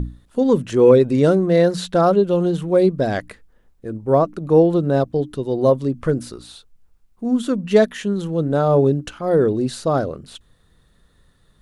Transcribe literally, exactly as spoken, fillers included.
Full of joy, the young man started on his way back and brought the golden apple to the lovely princess, whose objections were now entirely silenced.